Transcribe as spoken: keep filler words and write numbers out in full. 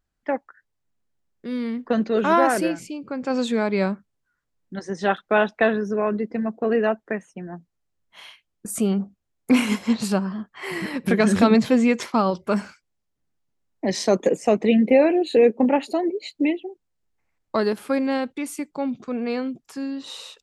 TikTok. Hum. Quando estou a Ah, jogar. sim, sim, quando estás a jogar, já. Não sei se já reparaste que às vezes o áudio tem uma qualidade péssima. Sim, já. Por acaso realmente fazia-te falta. Mas só, t- só trinta euros? Eh, Compraste um disto mesmo? Olha, foi na P C Componentes,